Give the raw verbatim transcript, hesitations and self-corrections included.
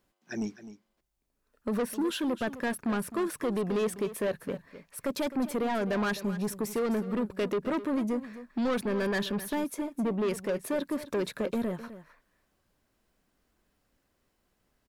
Аминь. Вы слушали подкаст Московской Библейской Церкви. Скачать материалы домашних дискуссионных групп к этой проповеди можно на нашем сайте библейская церковь точка эр эф.